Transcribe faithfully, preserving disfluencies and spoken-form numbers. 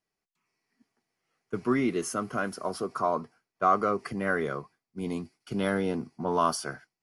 The breed is sometimes also called Dogo Canario, meaning Canarian molosser.